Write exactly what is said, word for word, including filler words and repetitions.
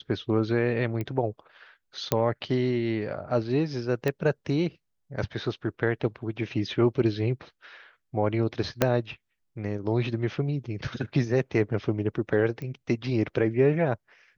pessoas é, é muito bom. Só que, às vezes, até para ter as pessoas por perto é um pouco difícil. Eu, por exemplo, moro em outra cidade, né, longe da minha família. Então, se eu quiser ter a minha família por perto, eu tenho que ter dinheiro para viajar.